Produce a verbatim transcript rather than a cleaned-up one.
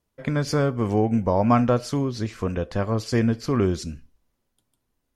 Ereignisse bewogen Baumann dazu, sich von der Terrorszene zu lösen.